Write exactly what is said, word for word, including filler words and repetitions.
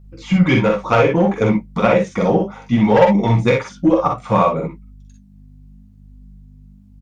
Züge nach Freiburg im Breisgau, die morgen um sechs Uhr abfahren.